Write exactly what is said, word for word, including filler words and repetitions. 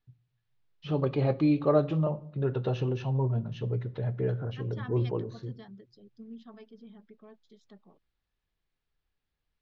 সবাইকে হ্যাপি করার জন্য, কিন্তু এটা তো আসলে সম্ভব হয় না, সবাইকে তো হ্যাপি রাখা আসলে আচ্ছা, আমি ভুল একটা পলিসি। কথা জানতে চাই, তুমি সবাইকে যে হ্যাপি করার চেষ্টা করো,